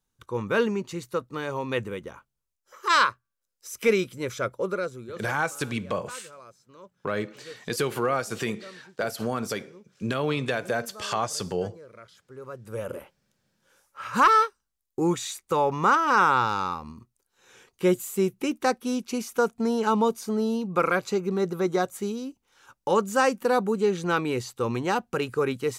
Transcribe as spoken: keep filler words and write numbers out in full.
veľmi čistotného medveďa. Ha! Skríkne však odrazu Jozef. It has to be both, right? And so for us, I think that's one, it's like knowing that that's possible. Ha! Už to mám! Keď si ty taký čistotný a mocný, braček medveďací, od zajtra budeš namiesto mňa pri korite